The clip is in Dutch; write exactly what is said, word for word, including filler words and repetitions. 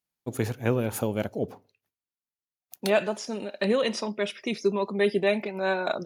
ook weer heel erg veel werk op. Ja, dat is een heel interessant perspectief. Het doet me ook een beetje denken uh,